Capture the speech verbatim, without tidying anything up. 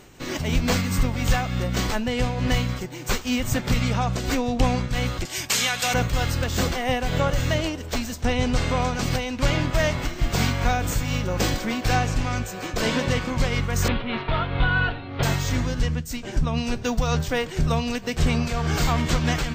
Eight million stories out there, and they all naked. Say it's a pity half of you won't make it. Me, I got a blood special ed, I got it made. Jesus playing LeBron, I'm playing Dwayne Wade. Three card CeeLo, three dice Monty. Labor Day parade, rest in peace. Statue of Liberty, long live the World Trade, long live the King, yo. I'm from the